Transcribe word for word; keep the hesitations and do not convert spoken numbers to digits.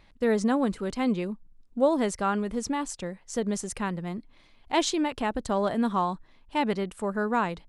"There is no one to attend you. Wool has gone with his master," said Missus Condiment, as she met Capitola in the hall, habited for her ride.